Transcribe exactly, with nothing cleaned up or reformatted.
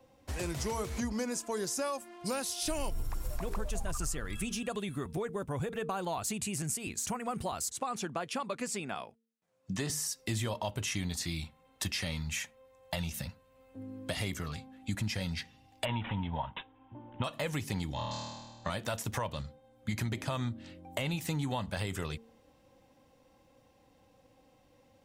and enjoy a few minutes for yourself, let's chomp. No purchase necessary. V G W Group. Void where prohibited by law. See T's and C's. twenty-one plus. Sponsored by Chumba Casino. This is your opportunity to change anything. Behaviorally, you can change anything you want. Not everything you want, right? That's the problem. You can become anything you want behaviorally.